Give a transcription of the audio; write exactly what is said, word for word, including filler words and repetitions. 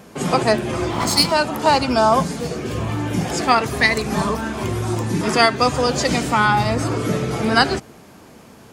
Okay, she has a patty melt. It's called a fatty melt. These are buffalo chicken fries. And then I just